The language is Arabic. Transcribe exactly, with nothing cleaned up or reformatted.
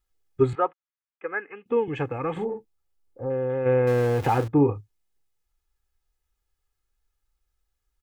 بالظبط. كمان انتوا مش هتعرفوا آه تعدوها.